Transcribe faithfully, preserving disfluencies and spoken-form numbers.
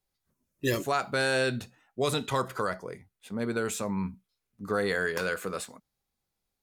Yeah. Flatbed wasn't tarped correctly. So maybe there's some gray area there for this one.